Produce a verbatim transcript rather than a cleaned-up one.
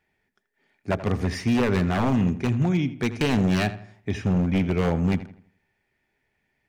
La profecía de Nahum, que es muy pequeña, es un libro muy